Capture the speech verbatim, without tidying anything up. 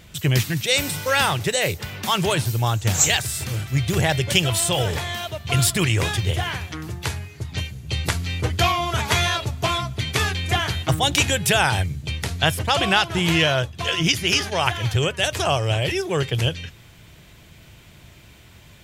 Commissioner James Brown today on Voice of the Montana. Yes, we do have the King of Soul in studio today. We're gonna have a funky good time. A funky good time. That's probably not the. Uh, he's he's rocking to it. That's all right. He's working it.